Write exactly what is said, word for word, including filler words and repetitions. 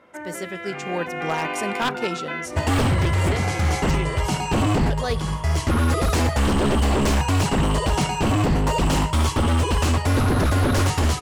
specifically towards blacks and Caucasians. But like